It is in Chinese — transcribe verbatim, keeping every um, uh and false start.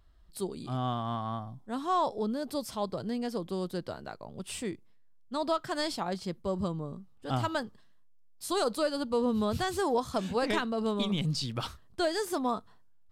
作业啊，然后我那个做超短，那应该是我做过最短的打工。我去，然后我都要看那些小孩写 b p m， 就他们所有作业都是 b p m， 但是我很不会看 b p m。一年级吧？对，这是什么？